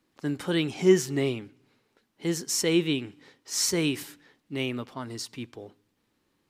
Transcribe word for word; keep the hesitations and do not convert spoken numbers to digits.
than putting his name, his saving, safe name upon his people.